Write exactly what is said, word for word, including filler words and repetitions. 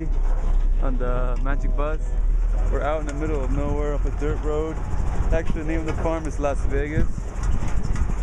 on the Magic Bus. We're out in the middle of nowhere off a dirt road. Actually, the name of the farm is Las Vegas.